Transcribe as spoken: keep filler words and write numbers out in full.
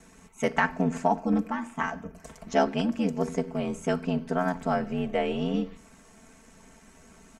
Você tá com foco no passado. De alguém que você conheceu, que entrou na tua vida aí.